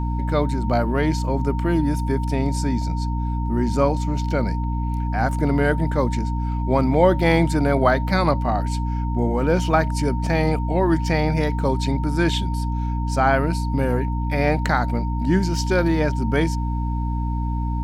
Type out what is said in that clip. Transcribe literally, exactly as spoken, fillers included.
coaches by race over the previous fifteen seasons. The results were stunning. African-American coaches won more games than their white counterparts, but were less likely to obtain or retain head coaching positions. Cyrus, Mary, and Cochran used the study as the basis